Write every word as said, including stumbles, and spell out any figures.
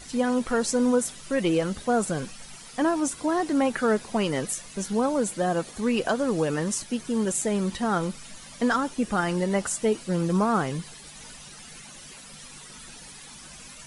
The young person was pretty and pleasant, and I was glad to make her acquaintance, as well as that of three other women speaking the same tongue and occupying the next stateroom to mine.